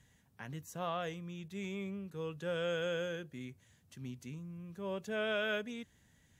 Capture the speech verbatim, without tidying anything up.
And it's I, me Dingle Derby, to me Dingle Derby.